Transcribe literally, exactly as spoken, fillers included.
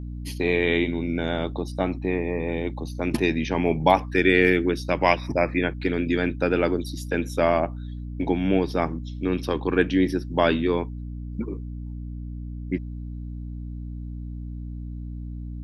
in un costante, costante, diciamo, battere questa pasta fino a che non diventa della consistenza gommosa. Non so, correggimi se sbaglio.